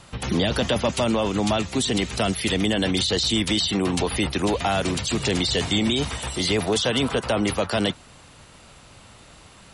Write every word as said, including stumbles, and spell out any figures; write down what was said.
Miakatra fapano anomaly kosa ny mpitandro filaminana misa sivy sy ny olom-boafety roa ary olon-tsotra misa dimy izay voasaringotra tamin'ny vakana